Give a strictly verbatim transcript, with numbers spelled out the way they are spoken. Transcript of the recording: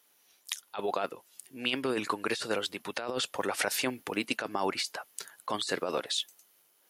Abogado, miembro del Congreso de los Diputados por la fracción política maurista, Conservadores.